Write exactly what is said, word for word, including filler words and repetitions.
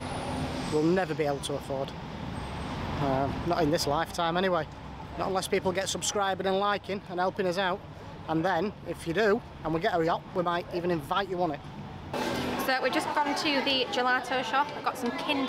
we'll never be able to afford. Uh, not in this lifetime anyway. Not unless people get subscribing and liking and helping us out. And then, if you do, and we get a yacht, we might even invite you on it. So we've just gone to the gelato shop. I've got some Kinder